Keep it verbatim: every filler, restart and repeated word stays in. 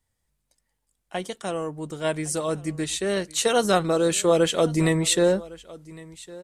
اگه قرار بود غریزه عادی بشه، چرا زن برای شوهرش عادی نمیشه؟